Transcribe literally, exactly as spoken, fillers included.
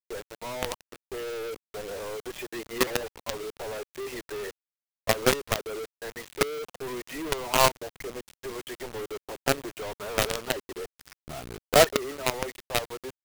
احتمال که رسیدگی حاضر توجهی به فضای مدارس نمیشه، خروجی اونها ممکنه چیزی باشه که مورد پسند جامعه قرار نگیره. در این هوایی که فرمودید